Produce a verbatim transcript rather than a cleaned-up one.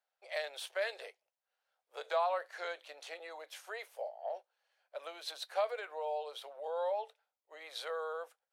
and spending. The dollar could continue its free fall and lose its coveted role as a world reserve